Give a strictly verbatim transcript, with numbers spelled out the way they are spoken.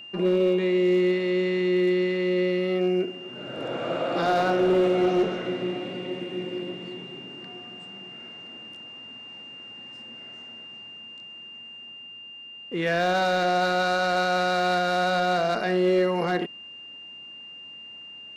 آمين. يا أيها